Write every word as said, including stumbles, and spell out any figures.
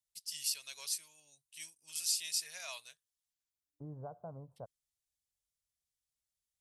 fictício, é um negócio que usa ciência real, né? Exatamente, cara.